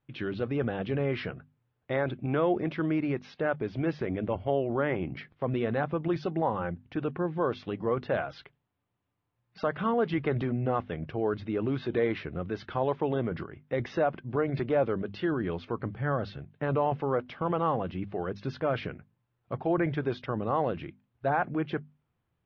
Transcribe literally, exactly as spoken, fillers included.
features of the imagination, and no intermediate step is missing in the whole range, from the ineffably sublime to the perversely grotesque. Psychology can do nothing towards the elucidation of this colorful imagery except bring together materials for comparison and offer a terminology for its discussion. According to this terminology, that which